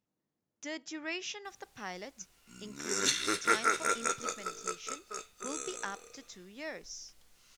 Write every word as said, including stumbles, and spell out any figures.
The duration of the pilot, including time for implementation, will be up to two years.